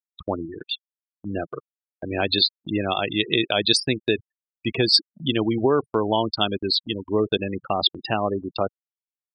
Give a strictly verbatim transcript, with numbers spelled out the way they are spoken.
twenty years. Never. I mean, I just, you know, I, it, I just think that because, you know, we were for a long time at this, you know, growth at any cost mentality. We talked